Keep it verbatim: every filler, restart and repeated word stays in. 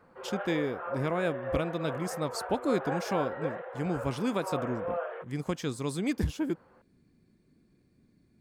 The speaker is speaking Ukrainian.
лишити героя Брендона Глісона в спокої, тому що ну, йому важлива ця дружба. Він хоче зрозуміти, що від...